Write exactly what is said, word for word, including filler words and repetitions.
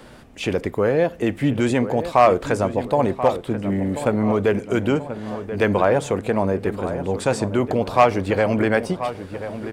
chez la T C O R. Et puis, deuxième contrat très important, les portes du fameux modèle E deux d'Embraer sur lequel on a été présent. Donc ça, c'est deux contrats, je dirais, emblématiques.